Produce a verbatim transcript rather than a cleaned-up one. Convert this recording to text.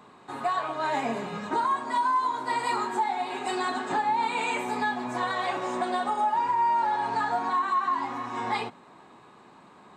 Got away. Lord knows that it will take another place, another time, another world, another life.